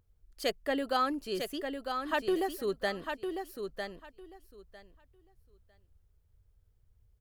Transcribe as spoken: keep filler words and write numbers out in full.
చెక్కలుగాఁ జేసి హఠుల సూతఁ